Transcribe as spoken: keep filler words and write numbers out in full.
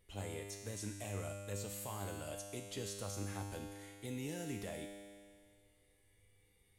play it, there's an error, there's a file alert, it just doesn't happen. In the early day,